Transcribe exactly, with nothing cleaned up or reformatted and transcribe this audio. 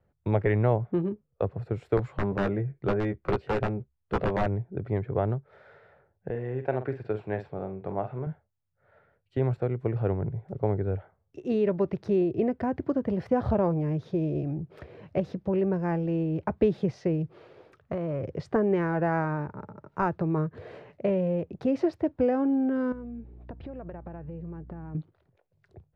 μακρινό mm-hmm. από αυτούς τους στόχους που είχαμε βάλει. Δηλαδή η πρωτιά ήταν το ταβάνι, δεν πήγαινε πιο πάνω. Ε, ήταν απίστευτο το συναίσθημα όταν το μάθαμε και είμαστε όλοι πολύ χαρούμενοι, ακόμα και τώρα. Η ρομποτική είναι κάτι που τα τελευταία χρόνια έχει, έχει πολύ μεγάλη απήχηση ε, στα νεαρά άτομα ε, και είσαστε πλέον ε, τα πιο λαμπρά παραδείγματα